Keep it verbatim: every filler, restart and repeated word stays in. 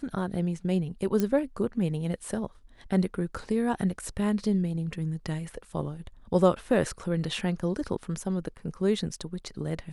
wasn't Aunt Emmy's meaning. It was a very good meaning in itself, and it grew clearer and expanded in meaning during the days that followed, although at first Clorinda shrank a little from some of the conclusions to which it led her.